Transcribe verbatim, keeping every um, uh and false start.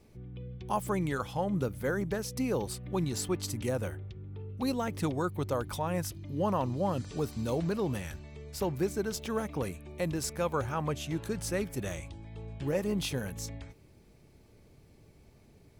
offering your home the very best deals when you switch together. We like to work with our clients one-on-one with no middleman, so visit us directly and discover how much you could save today. Red Insurance.